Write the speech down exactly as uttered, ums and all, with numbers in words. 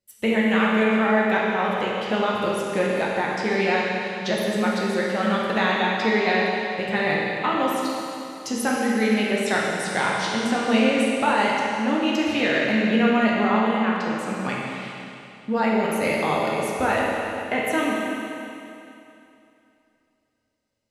They are not good for our gut health. They kill off those good gut bacteria just as much as they're killing off the bad bacteria. They kind of almost, to some degree, make us start from scratch in some ways, but no need to fear. And you know what? We're all going to have to at some point. Well, I won't say always, but at some